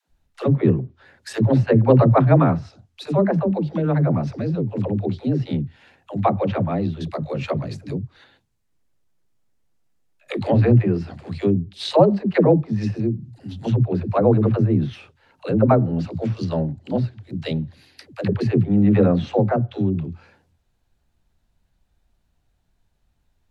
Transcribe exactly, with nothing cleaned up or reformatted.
tranquilo. Você consegue botar com argamassa. Você só vai gastar um pouquinho mais de argamassa, mas quando eu falo um pouquinho, assim, é um pacote a mais, dois pacotes a mais, entendeu? É, com certeza, porque eu, só de você quebrar o piso, você, vamos supor, você paga alguém para fazer isso, além da bagunça, a confusão, nossa, que tem, para depois você vir nivelando, socar tudo.